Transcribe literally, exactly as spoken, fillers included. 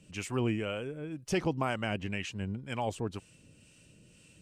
just really uh, tickled my imagination in, in all sorts of